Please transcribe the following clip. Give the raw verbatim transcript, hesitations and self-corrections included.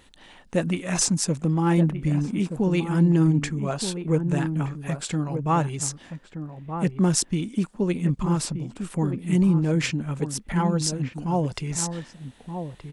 that the essence of the mind being equally unknown to us with that of external bodies, it must be equally impossible to form any notion of its powers and qualities